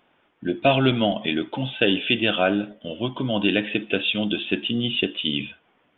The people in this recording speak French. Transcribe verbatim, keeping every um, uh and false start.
Le Parlement et le Conseil fédéral ont recommandé l'acceptation de cette initiative.